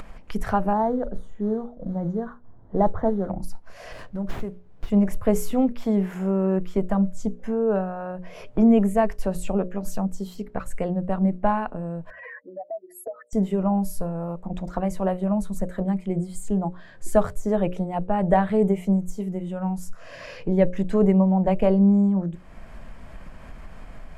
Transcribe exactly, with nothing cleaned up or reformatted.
qui travaille sur, on va dire, l'après-violence. Donc c'est une expression qui, veut, qui est un petit peu euh, inexacte sur le plan scientifique parce qu'elle ne permet pas euh, de sortie de violence. Euh, quand on travaille sur la violence, on sait très bien qu'il est difficile d'en sortir et qu'il n'y a pas d'arrêt définitif des violences. Il y a plutôt des moments d'accalmie ou de